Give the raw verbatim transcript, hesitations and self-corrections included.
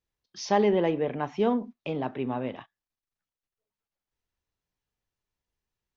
Sale de la hibernación en la primavera.